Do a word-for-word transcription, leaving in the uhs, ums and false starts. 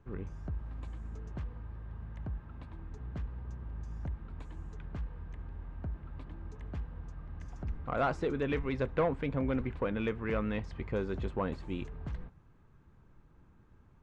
Three. Alright, that's it with the liveries. I don't think I'm going to be putting a livery on this because I just want it to be